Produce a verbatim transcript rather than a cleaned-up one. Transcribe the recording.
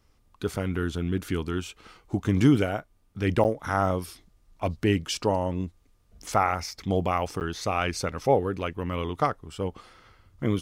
defenders and midfielders who can do that. They don't have a big, strong, fast, mobile for his size center forward like Romelu Lukaku. So I mean, it was